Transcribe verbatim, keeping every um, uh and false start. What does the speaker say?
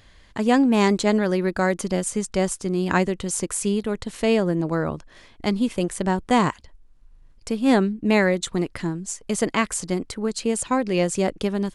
A young man generally regards it as his destiny either to succeed or to fail in the world, and he thinks about that. To him, marriage, when it comes, is an accident to which he has hardly as yet given a